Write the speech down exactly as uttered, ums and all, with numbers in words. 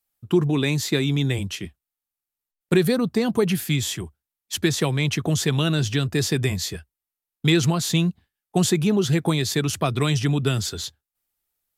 Turbulência iminente. Prever o tempo é difícil, especialmente com semanas de antecedência. Mesmo assim, conseguimos reconhecer os padrões de mudanças.